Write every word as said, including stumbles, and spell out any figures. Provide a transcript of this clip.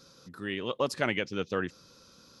agree. Let's kind of get to the thirty.